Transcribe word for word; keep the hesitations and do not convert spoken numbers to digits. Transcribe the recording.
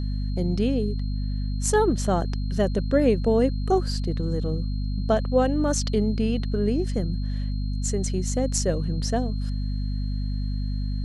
Indeed, some thought that the brave boy boasted a little, but one must indeed believe him, since he said so himself.